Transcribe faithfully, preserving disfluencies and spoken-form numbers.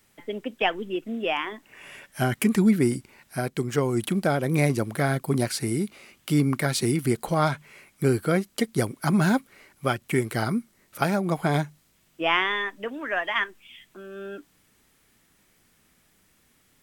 Xin kính chào quý vị thính giả. À, kính thưa quý vị, à, tuần rồi chúng ta đã nghe giọng ca của nhạc sĩ kiêm ca sĩ Việt Khoa, người có chất giọng ấm áp và truyền cảm, phải không Ngọc Hà? Dạ, đúng rồi đó anh. Uhm,